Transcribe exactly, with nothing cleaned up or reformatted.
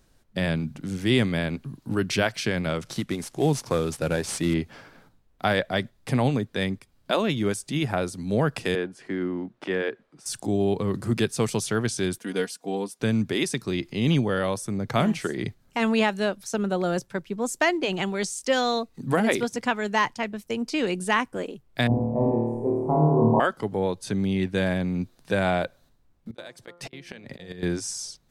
and vehement rejection of keeping schools closed that I see, I, I can only think L A U S D has more kids who get school or who get social services through their schools than basically anywhere else in the country. Yes. And we have the some of the lowest per pupil spending, and we're still right. It's supposed to cover that type of thing too. Exactly. And it's kind of remarkable to me then that the expectation is